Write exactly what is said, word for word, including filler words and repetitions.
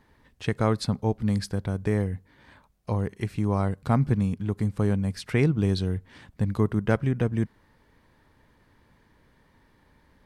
check out some openings that are there. Or if you are a company looking for your next trailblazer, then go to w w w